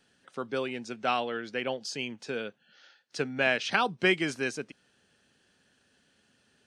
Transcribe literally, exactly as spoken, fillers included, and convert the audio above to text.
for billions of dollars. They don't seem to to mesh. How big is this at the